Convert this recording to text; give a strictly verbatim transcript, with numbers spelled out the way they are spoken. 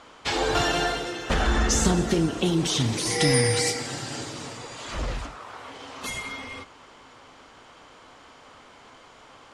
Something ancient stirs.